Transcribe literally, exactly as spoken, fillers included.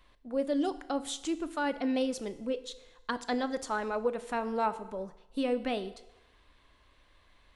With a look of stupefied amazement which at another time I would have found laughable, he obeyed.